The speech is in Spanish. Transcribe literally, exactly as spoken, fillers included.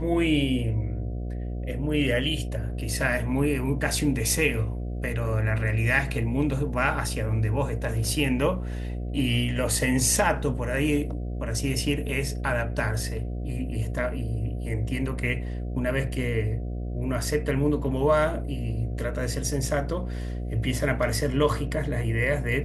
muy, es muy idealista, quizá es muy, un- casi un deseo, pero la realidad es que el mundo va hacia donde vos estás diciendo y lo sensato por ahí, por así decir, es adaptarse. Y, y está, y, y entiendo que una vez que uno acepta el mundo como va y trata de ser sensato, empiezan a aparecer lógicas las ideas de